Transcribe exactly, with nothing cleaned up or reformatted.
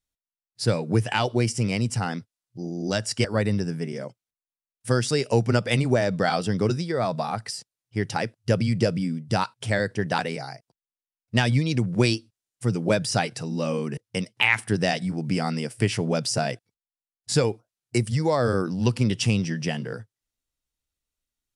So without wasting any time, let's get right into the video. Firstly, open up any web browser and go to the U R L box. Here, type w w w dot character dot a i. Now, you need to wait for the website to load, and after that, you will be on the official website. So if you are looking to change your gender,